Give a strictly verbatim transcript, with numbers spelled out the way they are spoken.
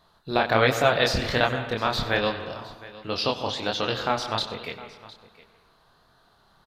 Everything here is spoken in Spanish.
La cabeza es ligeramente más redonda, los ojos y las orejas más pequeños.